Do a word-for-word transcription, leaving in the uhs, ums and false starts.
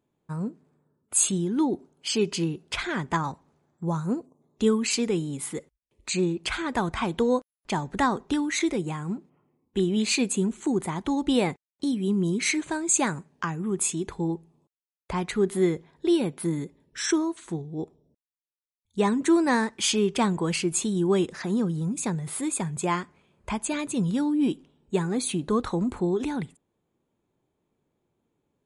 歧路是指岔道，亡丢失的意思，指岔道太多，找不到丢失的羊，比喻事情复杂多变，易于迷失方向，而入歧途。它出自《列子·说府》。杨朱呢，是战国时期一位很有影响的思想家，他家境优裕，养了许多童仆料理。